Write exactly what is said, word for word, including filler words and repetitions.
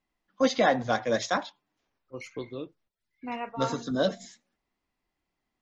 Hoş geldiniz arkadaşlar. Hoş bulduk. Merhaba. Nasılsınız?